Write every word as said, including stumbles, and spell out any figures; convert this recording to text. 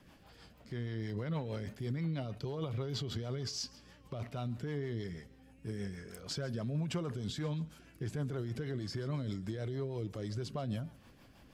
que bueno, eh, tienen a todas las redes sociales bastante, eh, o sea, llamó mucho la atención esta entrevista que le hicieron el diario El País de España,